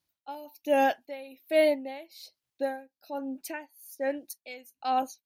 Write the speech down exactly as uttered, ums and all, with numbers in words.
After they finish, the contestant is asked